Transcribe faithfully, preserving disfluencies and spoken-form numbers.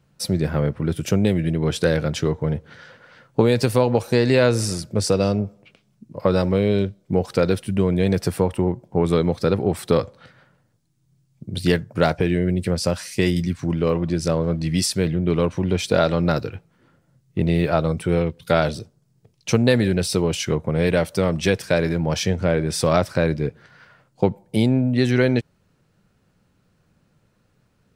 میدی همه پولتو، چون نمیدونی باش دقیقاً چیکار کنی. خب این اتفاق با خیلی از مثلا آدمای مختلف تو دنیا این اتفاق تو حوزه‌های مختلف افتاد. یه رپری میبینی که مثلا خیلی پولدار بود، یه زمان دویست میلیون دلار پول داشته، الان نداره، یعنی الان تو قرضه، چون نمیدونسته باش چیکار کنه. هی رفته هم جت خریده، ماشین خریده، ساعت خریده. خب این یه جورایی